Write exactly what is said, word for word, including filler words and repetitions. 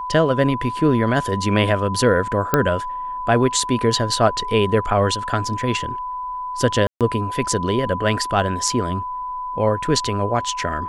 Tell of any peculiar methods you may have observed or heard of by which speakers have sought to aid their powers of concentration, such as looking fixedly at a blank spot in the ceiling, or twisting a watch charm.